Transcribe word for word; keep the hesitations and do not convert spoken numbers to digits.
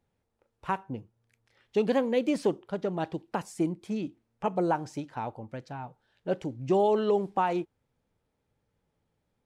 พักหนึ่งจนกระทั่งในที่สุดเขาจะมาถูกตัดสินที่พระบัลลังก์สีขาวของพระเจ้าแล้วถูกโยนลงไป